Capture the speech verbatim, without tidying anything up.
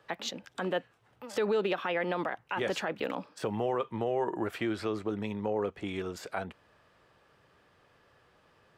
action, and that there will be a higher number at yes. the tribunal. So more more refusals will mean more appeals, and